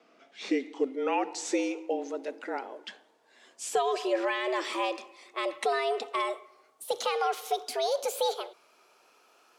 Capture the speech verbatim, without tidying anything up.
He could not see over the crowd. So he ran ahead and climbed a sycamore fig tree to see him.